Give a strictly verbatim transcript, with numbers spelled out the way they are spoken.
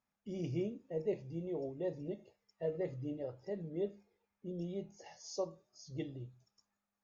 Ihi ad ak-d-iniɣ ula d nekk ad ak-d-iniɣ tanemmirt imi i yi-d-tḥesseḍ zgelli.